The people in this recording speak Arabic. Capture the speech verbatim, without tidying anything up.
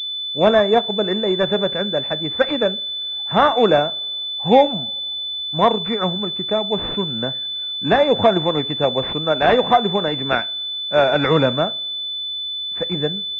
ولا يقبل إلا إذا ثبت عنده الحديث. فإذا هؤلاء هم مرجعهم الكتاب والسنة، لا يخالفون الكتاب والسنة، لا يخالفون إجماع العلماء. فإذا